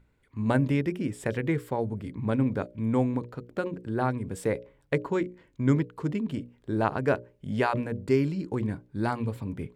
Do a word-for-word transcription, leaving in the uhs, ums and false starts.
ꯃꯟꯗꯦꯗꯒꯤ ꯁꯦꯇꯔꯗꯦ ꯐꯥꯎꯕꯒꯤ ꯃꯅꯨꯡꯗ ꯅꯣꯡꯃꯈꯛꯇꯪ ꯂꯥꯡꯉꯤꯕꯁꯦ ꯑꯩꯈꯣꯏ ꯅꯨꯃꯤꯠ ꯈꯨꯗꯤꯡꯒꯤ ꯂꯥꯛꯑꯒ ꯌꯥꯝꯅ ꯗꯦꯂꯤ ꯑꯣꯏꯅ ꯂꯥꯡꯕ ꯐꯪꯗꯦ꯫